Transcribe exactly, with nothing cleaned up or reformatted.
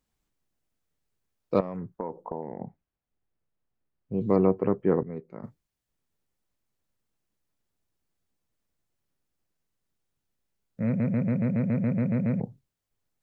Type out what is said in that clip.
Tampoco. Y va la otra piernita.